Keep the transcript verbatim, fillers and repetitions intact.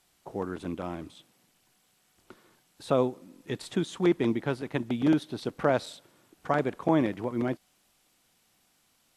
quarters and dimes. So it's too sweeping because it can be used to suppress private coinage, what we might